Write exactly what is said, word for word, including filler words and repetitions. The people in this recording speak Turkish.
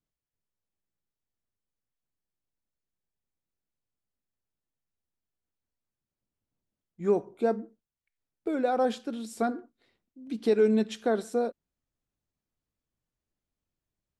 Yok ya, böyle araştırırsan bir kere önüne çıkarsa